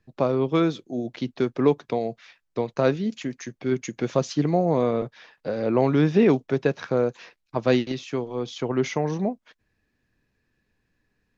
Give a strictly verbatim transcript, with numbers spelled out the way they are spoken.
pas heureuse ou qui te bloque dans, dans ta vie, tu, tu peux, tu peux facilement euh, euh, l'enlever ou peut-être euh, travailler sur, euh, sur le changement.